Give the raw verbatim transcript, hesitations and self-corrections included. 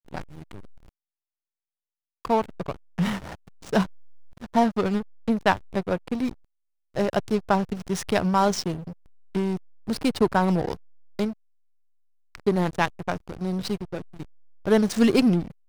Kort og godt. Så har jeg fundet en sang, jeg godt kan lide. Øh, og det er bare fordi, det sker meget sjældent. Øh, måske to gange om året. Ikke? Den er en sang, jeg faktisk godt med musik, jeg godt kan lide. Og den er selvfølgelig ikke ny.